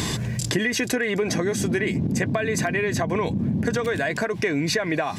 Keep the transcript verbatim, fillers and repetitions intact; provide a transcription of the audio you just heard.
길리 슈트를 입은 저격수들이 재빨리 자리를 잡은 후 표적을 날카롭게 응시합니다.